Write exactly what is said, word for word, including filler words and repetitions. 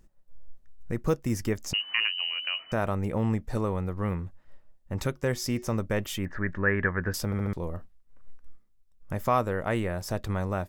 They put these gifts sat on the only pillow in the room, and took their seats on the bedsheets we'd laid over the cement floor. My father, Aya, sat to my left,